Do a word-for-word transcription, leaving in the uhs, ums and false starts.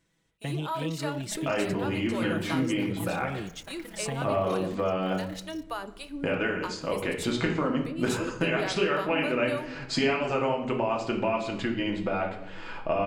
Any angrily speaks I believe there are two games back of, uh, yeah, there it is. Okay, just confirming. They actually are playing tonight. Seattle's at home to Boston. Boston two games back. Uh,